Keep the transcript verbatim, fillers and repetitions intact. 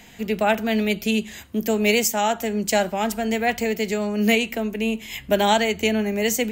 Department में थी, तो मेरे साथ चार पांच बंदे बैठे हुए थे जो नई कंपनी बना रहे थे। उन्होंने मेरे से